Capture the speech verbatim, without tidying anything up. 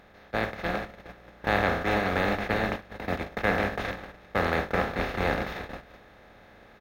Better have been mentioned in the credits for my proficiency.